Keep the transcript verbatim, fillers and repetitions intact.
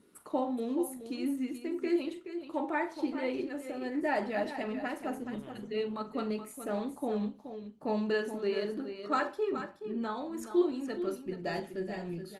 comuns que existem porque a gente compartilha aí nacionalidade. Eu acho que é muito mais fácil a gente fazer uma conexão com, com o brasileiro. Claro que não excluindo a possibilidade de fazer amigos